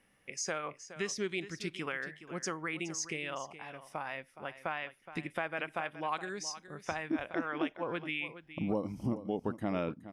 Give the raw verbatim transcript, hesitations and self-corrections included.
So, so this movie in this particular, movie in particular, what's a rating, what's a rating scale, scale out of five? five like five, like five, think five out of five, five loggers, or five, out, or like what would the what, what, what we're kind of